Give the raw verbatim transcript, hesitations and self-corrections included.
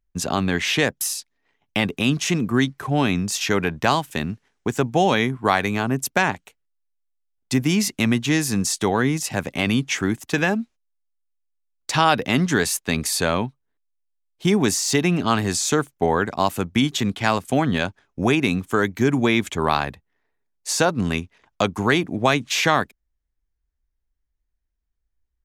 on their ships, and ancient Greek coins showed a dolphin with a boy riding on its back. Do these images and stories have any truth to them? Todd Endress thinks so. He was sitting on his surfboard off a beach in California waiting for a good wave to ride. Suddenly, a great white shark